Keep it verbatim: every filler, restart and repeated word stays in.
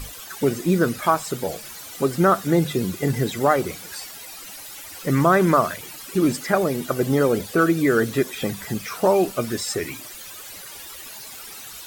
was even possible was not mentioned in his writings. In my mind, he was telling of a nearly thirty-year Egyptian control of the city.